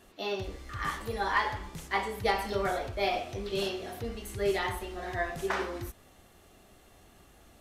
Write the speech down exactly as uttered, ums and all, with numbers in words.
And I, you know, I I just got to know her like that. And then a few weeks later, I seen one of her videos